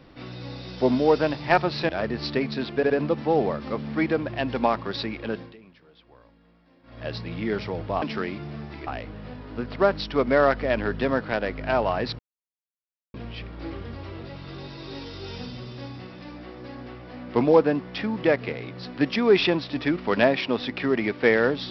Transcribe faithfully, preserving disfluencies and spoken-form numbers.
For more than half a century, the United States has been the bulwark of freedom and democracy in a dangerous world. As the years roll by, the threats to America and her democratic allies change. For more than two decades, the Jewish Institute for National Security Affairs